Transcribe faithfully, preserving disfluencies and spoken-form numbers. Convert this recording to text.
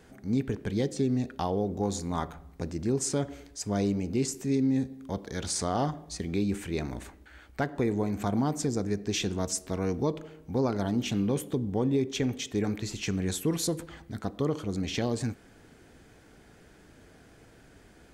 ни предприятиями АО «Госзнак», поделился своими действиями от эр эс а Сергей Ефремов. Так, по его информации, за две тысячи двадцать второй год был ограничен доступ более чем к четырем тысячам ресурсов, на которых размещалась информация.